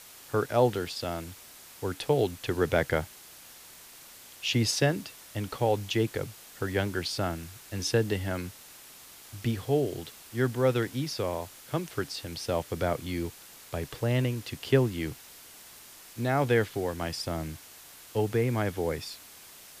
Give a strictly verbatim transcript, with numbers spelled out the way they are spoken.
her elder son, were told to Rebekah. She sent and called Jacob, her younger son, and said to him, "Behold, your brother Esau comforts himself about you by planning to kill you. Now therefore, my son, obey my voice.